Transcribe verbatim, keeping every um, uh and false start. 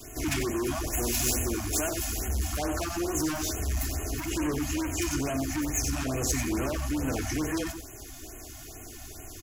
Kalkanımız var. bir kilo iki yüz gram, iki yüz gram arası geliyor. bin lira kilogram.